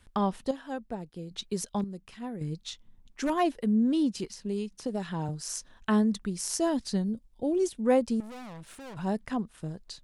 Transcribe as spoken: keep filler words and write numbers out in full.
After her baggage is on the carriage, drive immediately to the house and be certain all is ready there for her comfort.